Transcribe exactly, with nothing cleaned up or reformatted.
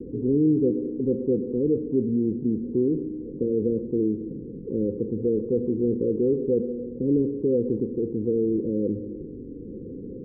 agree that, that, that artists would use these tools that is actually uh, such as the expressive example I gave, but almost uh, I think it's, it's a very um,